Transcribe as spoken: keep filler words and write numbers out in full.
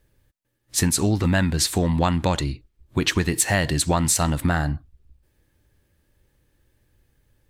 since all the members form one body, which with its head is one Son of Man.